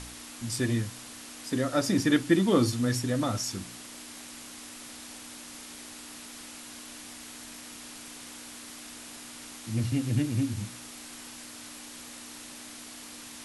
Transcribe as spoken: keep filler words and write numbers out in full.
Seria, seria, assim, seria perigoso, mas seria massa.